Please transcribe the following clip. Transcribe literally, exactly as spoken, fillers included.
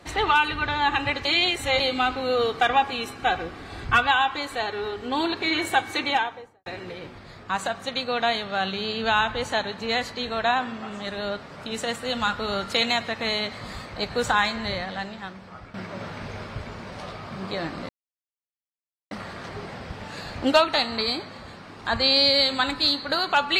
వాళ్ళు కూడా హండ్రెడ్ చేసి మాకు తర్వాత ఇస్తారు, అవి ఆపేశారు. నూలుకి సబ్సిడీ ఆపేశారండి, ఆ సబ్సిడీ కూడా ఇవ్వాలి, ఇవి ఆపేశారు. జిఎస్టీ కూడా మీరు తీసేసి మాకు చేనేతకి ఎక్కువ సాయం చేయాలని అనుకుంటున్నాను. ఇంకేమండి, ఇంకొకటండి, అది మనకి ఇప్పుడు పబ్లిక్